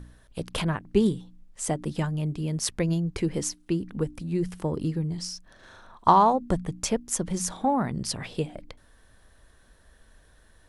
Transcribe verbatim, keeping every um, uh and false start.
"It cannot be," said the young Indian, springing to his feet with youthful eagerness. "All but the tips of his horns are hid."